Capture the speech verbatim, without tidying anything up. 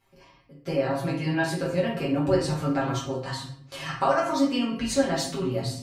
te has metido en una situación en que no puedes afrontar las cuotas. Ahora José tiene un piso en Asturias